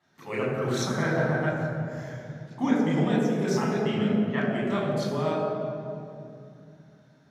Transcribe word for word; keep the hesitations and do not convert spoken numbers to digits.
Oder Plus. Gut, wir haben jetzt interessante Themen, Herr Peter, und zwar